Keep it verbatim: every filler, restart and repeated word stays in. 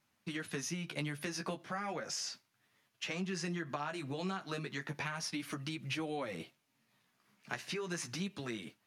to your physique and your physical prowess. Changes in your body will not limit your capacity for deep joy. I feel this deeply.